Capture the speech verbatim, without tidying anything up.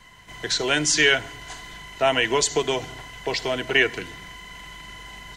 Ekscelencije, dame i gospodo, poštovani prijatelji.